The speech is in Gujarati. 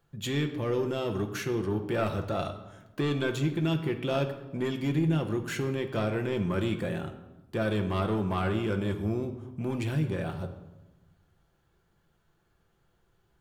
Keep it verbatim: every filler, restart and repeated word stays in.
જે ફળોના વૃક્ષો રોપ્યા હતા તે નજીકના કેટલાક નીલગિરીના વૃક્ષોને કારણે મરી ગયાં, ત્યારે મારો માળી અને હું મૂંઝાઈ ગયા હતા.